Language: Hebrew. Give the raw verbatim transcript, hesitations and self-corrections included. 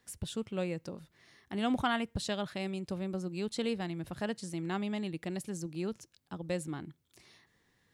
זה פשוט לא יהיה טוב. אני לא מוכנה להתפשר על חיי מין טובים בזוגיות שלי, ואני מפחדת שזה ימנע ממני להיכנס לזוגיות הרבה זמן.